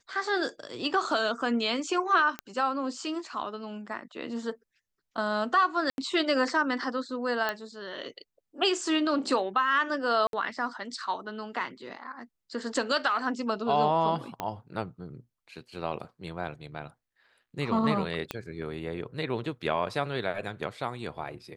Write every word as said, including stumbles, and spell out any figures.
它是一个很很年轻化、比较那种新潮的那种感觉，就是，嗯、呃，大部分人去那个上面，他都是为了就是类似于那种酒吧那个晚上很吵的那种感觉啊，就是整个岛上基本都是这种氛哦，围。哦，那嗯，知知道了，明白了，明白了。那种那种哦，也确实有也有那种就比较相对来讲比较商业化一些。